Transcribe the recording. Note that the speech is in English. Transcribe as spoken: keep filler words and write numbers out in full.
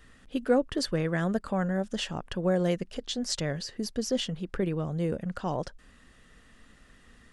He groped his way round the corner of the shop to where lay the kitchen stairs, whose position he pretty well knew, and called.